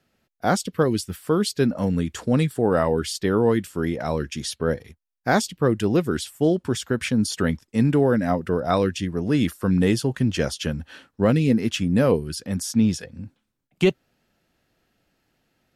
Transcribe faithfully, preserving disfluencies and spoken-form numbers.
Astepro is the first and only twenty-four hour steroid-free allergy spray. Astepro delivers full prescription-strength indoor and outdoor allergy relief from nasal congestion, runny and itchy nose, and sneezing. Get